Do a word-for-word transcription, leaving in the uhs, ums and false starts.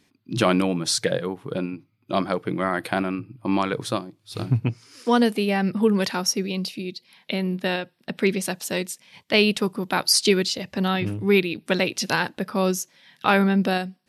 ginormous scale, and I'm helping where I can and on my little site. So one of the um, Hall and Woodhouse who we interviewed in the uh, previous episodes, they talk about stewardship, and I mm. really relate to that, because I remember